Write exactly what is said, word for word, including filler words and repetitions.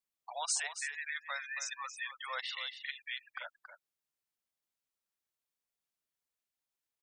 Com certeza ele vai fazer esse roteiro que eu achei perfeito, cara.